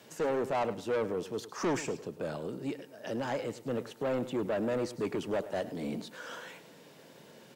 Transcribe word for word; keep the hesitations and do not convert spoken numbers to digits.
theory without observers was crucial to Bell. And I, it's been explained to you by many speakers what that means.